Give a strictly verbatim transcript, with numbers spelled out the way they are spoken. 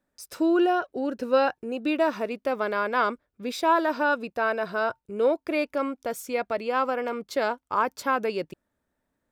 स्थूल ऊर्ध्व निबिडहरितवनानां विशालः वितानः नोक्रेकं तस्य पर्यावरणं च आच्छादयति।